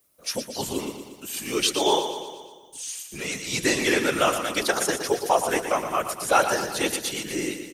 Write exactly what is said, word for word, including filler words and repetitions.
Çok uzun sürüyor işte o. Süreyi iyi dengelemeleri lazım. Geçen sene çok fazla reklam vardı ki zaten Cefçiydi,